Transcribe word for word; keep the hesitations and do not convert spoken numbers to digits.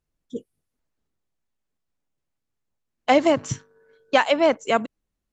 Evet. Ya evet ya